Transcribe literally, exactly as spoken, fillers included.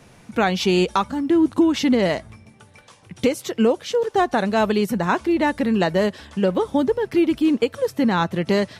ප්‍රංශයේ අඛණ්ඩ උද්ඝෝෂණ. ටෙස්ට් ලෝක ශූරතා තරඟාවලිය සඳහා ක්‍රීඩා කරන ලද ලොව හොඳම ක්‍රීඩකීන් එකොළොස් දෙනා අතරට